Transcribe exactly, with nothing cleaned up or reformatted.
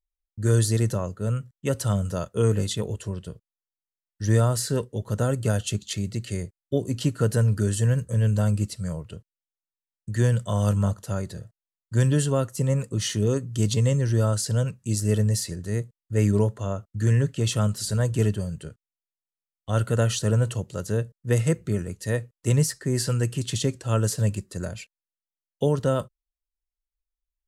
Gözleri dalgın yatağında öylece oturdu. Rüyası o kadar gerçekçiydi ki o iki kadın gözünün önünden gitmiyordu. Gün ağarmaktaydı. Gündüz vaktinin ışığı gecenin rüyasının izlerini sildi ve Europa günlük yaşantısına geri döndü. Arkadaşlarını topladı ve hep birlikte deniz kıyısındaki çiçek tarlasına gittiler. Orada